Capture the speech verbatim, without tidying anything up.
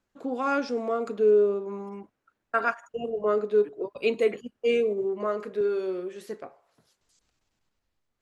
courage, ou manque de mmh, caractère, ou manque de co intégrité, ou manque de je sais pas.